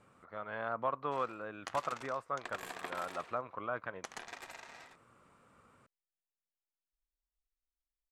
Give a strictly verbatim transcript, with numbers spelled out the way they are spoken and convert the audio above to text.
كان برضو الفترة دي اصلا كان الافلام كلها كانت